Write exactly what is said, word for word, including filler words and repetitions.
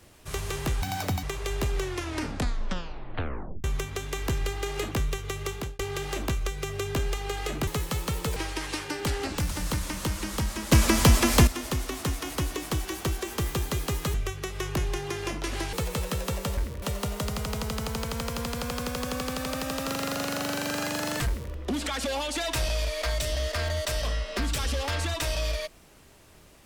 Os cachorrão chegou.